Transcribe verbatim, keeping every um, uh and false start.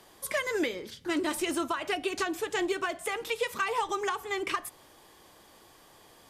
keine Milch. Wenn das hier so weitergeht, dann füttern wir bald sämtliche frei herumlaufenden Katzen